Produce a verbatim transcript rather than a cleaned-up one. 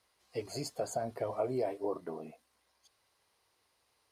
Ekzistas ankaŭ aliaj ordoj.